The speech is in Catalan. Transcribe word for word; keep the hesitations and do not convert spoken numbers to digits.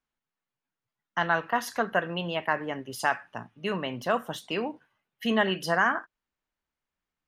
En el cas que el termini acabi en dissabte, diumenge o festiu, finalitzarà